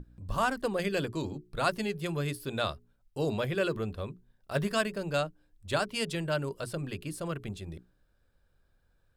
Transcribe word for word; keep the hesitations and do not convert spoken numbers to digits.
భారత మహిళలకు ప్రాతినిధ్యం వహిస్తున్న ఓ మహిళల బృందం అధికారికంగా జాతీయ జెండాను అసెంబ్లీకి సమర్పించింది.